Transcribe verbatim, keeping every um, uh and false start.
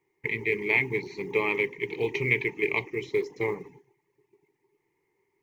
Indian language is a dialect, it alternatively occurs as term.